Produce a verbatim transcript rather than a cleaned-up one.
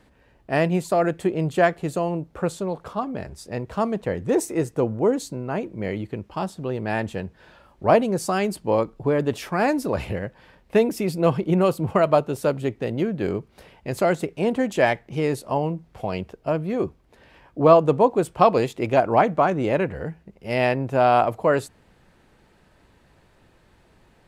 And he started to inject his own personal comments and commentary. This is the worst nightmare you can possibly imagine. Writing a science book where the translator thinks he's know, he knows more about the subject than you do and starts to interject his own point of view. Well, the book was published. It got right by the editor. And uh, of course,